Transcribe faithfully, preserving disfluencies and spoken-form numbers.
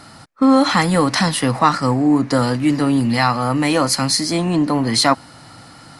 喝含有碳水化合物的运动饮料而没有长时间运动的效果。